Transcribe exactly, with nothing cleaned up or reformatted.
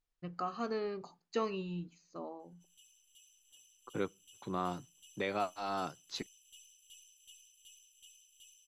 않을까 하는 걱정이 있어. 그랬구나. 내가